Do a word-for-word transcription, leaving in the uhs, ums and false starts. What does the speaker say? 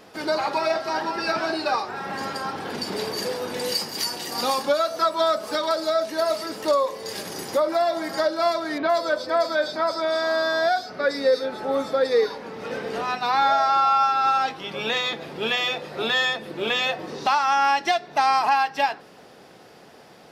العباية قاموا بيمننا نابت نابت سوى الاشياء في السوق كلاوي كلاوي نابت نابت نابت طيب الفول طيب لي لي لي لي تاجت تاجت